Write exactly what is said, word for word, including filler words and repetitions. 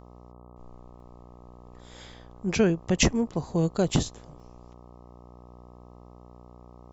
джой почему плохое качество